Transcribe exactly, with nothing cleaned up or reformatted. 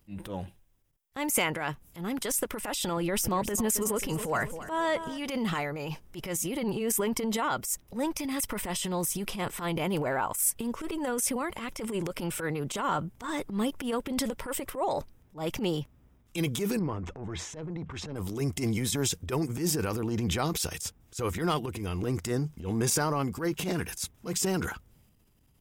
I'm Sandra, and I'm just the professional your small business was looking for. But you didn't hire me because you didn't use LinkedIn Jobs. LinkedIn has professionals you can't find anywhere else, including those who aren't actively looking for a new job, but might be open to the perfect role, like me. In a given month, over seventy percent of LinkedIn users don't visit other leading job sites. So if you're not looking on LinkedIn, you'll miss out on great candidates, like Sandra.